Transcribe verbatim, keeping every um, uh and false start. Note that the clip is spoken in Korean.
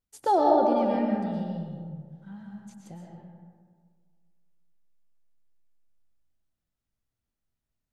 써, 니네 외할머니. 아, 진짜.